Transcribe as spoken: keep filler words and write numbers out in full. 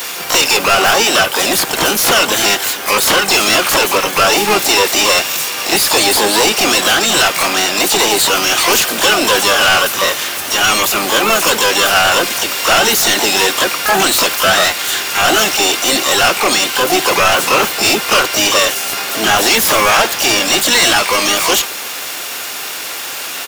के बालाई इलाके निस्बतन सर्द हैं और सर्दियों में अक्सर बर्फबारी होती रहती है। इसका ये सर्दी के मैदानी इलाकों में निचले हिस्सों में खुश्क गर्म दर्जा हरारत है, जहाँ मौसम गर्मा का दर्जा हरारत इकतालीस सेंटीग्रेड तक पहुँच सकता है। हालांकि इन इलाकों में कभी कभार बर्फ भी पड़ती है। नाज़रीन, फवाद के निचले इलाकों में खुश्क